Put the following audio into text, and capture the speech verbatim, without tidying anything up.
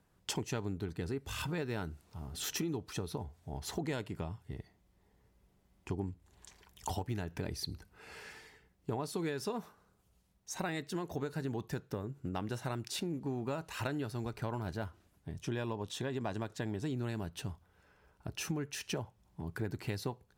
청취자분들께서 이 팝에 대한 수준이 높으셔서 소개하기가 조금 겁이 날 때가 있습니다. 영화 속에서 사랑했지만 고백하지 못했던 남자 사람 친구가 다른 여성과 결혼하자 줄리아 로버츠가 이제 마지막 장면에서 이 노래에 맞춰 춤을 추죠. 그래도 계속